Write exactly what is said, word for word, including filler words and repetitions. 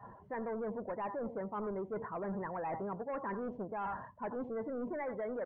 煽动颠覆国家政权方面的一些讨论，请两位来宾啊。不过我想继续请教陶金石的是，您现在人也